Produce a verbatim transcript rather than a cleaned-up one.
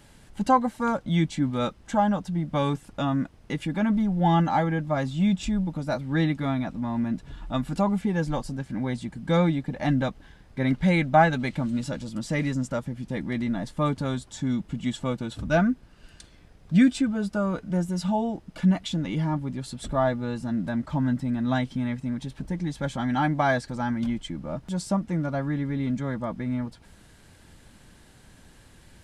Photographer, YouTuber, try not to be both. Um, if you're going to be one, I would advise YouTube because that's really going at the moment. Um, photography, there's lots of different ways you could go. You could end up getting paid by the big companies such as Mercedes and stuff if you take really nice photos to produce photos for them. YouTubers though, there's this whole connection that you have with your subscribers and them commenting and liking and everything, which is particularly special. I mean, I'm biased because I'm a YouTuber. Just something that I really, really enjoy about being able to